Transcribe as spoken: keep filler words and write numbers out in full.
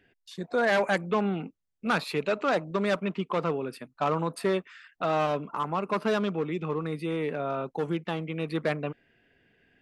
সে তো এ- একদম, না সেটা তো একদমই আপনি ঠিক কথা বলেছেন। কারণ হচ্ছে আহ আমার কথাই আমি বলি, ধরুন এই যে কোভিড নাইন্টিনের যে প্যান্ডামিক